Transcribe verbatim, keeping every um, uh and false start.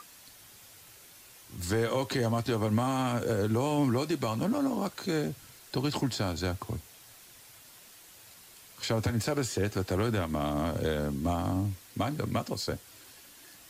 ואוקיי, אמרתי, אבל מה, לא, לא דיברנו, לא, לא, רק תוריד חולצה, זה הכל. עכשיו, אתה נמצא בסט, ואתה לא יודע מה, מה, מה, מה אתה עושה.